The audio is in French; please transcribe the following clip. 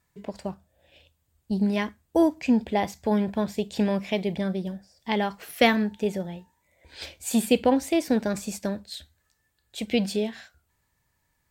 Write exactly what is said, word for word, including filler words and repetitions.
pour toi. Il n'y a aucune place pour une pensée qui manquerait de bienveillance. Alors ferme tes oreilles. Si ces pensées sont insistantes, tu peux dire